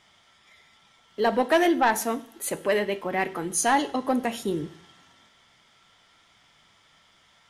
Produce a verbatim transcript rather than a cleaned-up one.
La boca del vaso se puede decorar con sal o con tajín.